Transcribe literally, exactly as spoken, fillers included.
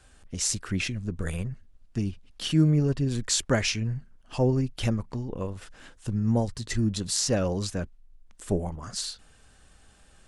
a secretion of the brain, the cumulative expression, wholly chemical, of the multitudes of cells that form us.